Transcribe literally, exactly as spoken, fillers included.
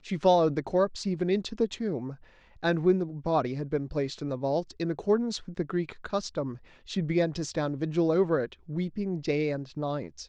She followed the corpse even into the tomb, and when the body had been placed in the vault, in accordance with the Greek custom, she began to stand vigil over it, weeping day and night.